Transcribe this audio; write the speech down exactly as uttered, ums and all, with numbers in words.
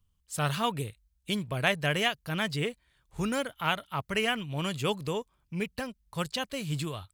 ᱥᱟᱨᱦᱟᱣ ᱜᱮ ! ᱤᱧ ᱵᱟᱰᱟᱭ ᱫᱟᱲᱮᱭᱟᱜ ᱠᱟᱱᱟ ᱡᱮ ᱦᱩᱱᱟᱹᱨ ᱟᱨ ᱟᱯᱲᱮᱭᱟᱱ ᱢᱚᱱᱚᱡᱳᱜ ᱫᱚ ᱢᱤᱫᱴᱟᱝ ᱠᱷᱚᱨᱪᱟᱛᱮ ᱦᱤᱡᱩᱜᱼᱟ ᱾